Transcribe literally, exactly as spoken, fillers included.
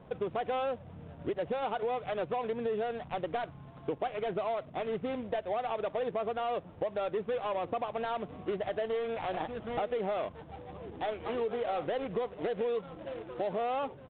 to cycle with a sheer hard work and a strong determination and the guts to fight against the odds. And it seems that one of the police personnel from the district of Sabah Penam is attending and helping her. And it will be a very good grateful for her